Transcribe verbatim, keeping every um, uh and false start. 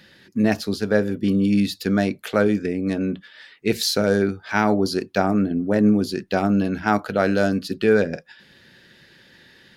nettles have ever been used to make clothing, and if so, how was it done and when was it done and how could I learn to do it?